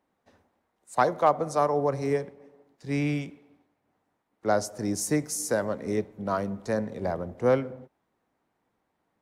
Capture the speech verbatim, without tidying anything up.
Five carbons are over here. three plus three, six, seven, eight, nine, ten, eleven, twelve.